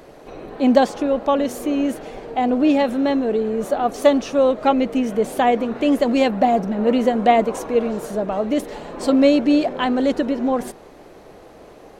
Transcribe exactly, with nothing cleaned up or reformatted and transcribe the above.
industrial policies, and we have memories of central committees deciding things, and we have bad memories and bad experiences about this. So maybe I'm a little bit more